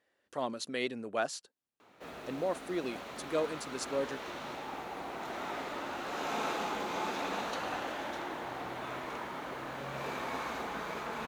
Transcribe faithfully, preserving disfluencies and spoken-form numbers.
promise made in the West, and more freely to go into this larger